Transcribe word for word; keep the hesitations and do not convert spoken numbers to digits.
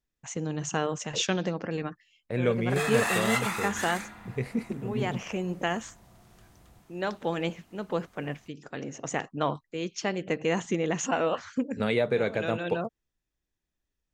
haciendo un asado, o sea, yo no tengo problema. En Pero lo lo que me mío refiero, en otras bastante. casas En lo muy mío. argentas, no pones, no puedes poner Phil Collins, o sea, no, te echan y te quedas sin el asado. No, ya, pero No, acá no, no, tampoco. no.